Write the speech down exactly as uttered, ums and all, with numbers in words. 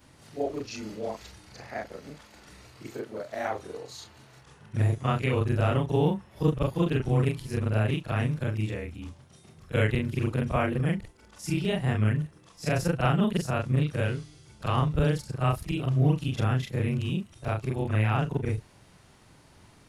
what would you want to happen if it were our girls? महकमा के ओहदेदारों को खुद ब खुद रिपोर्टिंग की जिम्मेदारी कायम कर दी जाएगी। कर्टिन की रुकन पार्लियामेंट सीरिया हैमंड सियासतदानों के साथ मिलकर काम पर सकाफती अमूर की जांच करेंगी ताकि वो मयार को